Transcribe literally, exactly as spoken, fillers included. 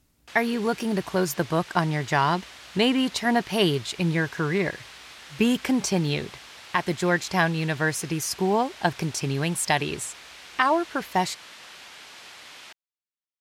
Are you looking to close the book on your job? Maybe turn a page in your career? Be continued at the Georgetown University School of Continuing Studies. Our profession